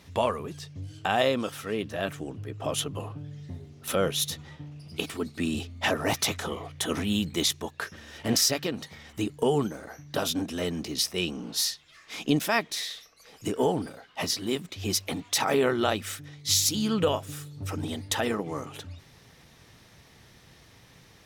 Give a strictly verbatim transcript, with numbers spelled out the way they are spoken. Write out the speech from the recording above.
Borrow it? I'm afraid that won't be possible. First, it would be heretical to read this book. And second, the owner doesn't lend his things. In fact, the owner has lived his entire life sealed off from the entire world.